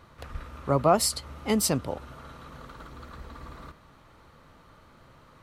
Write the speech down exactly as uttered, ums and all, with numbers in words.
Robust and simple.